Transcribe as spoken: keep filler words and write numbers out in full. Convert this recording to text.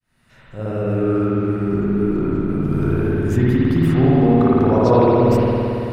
Euh, les équipes qu'il faut donc, pour avoir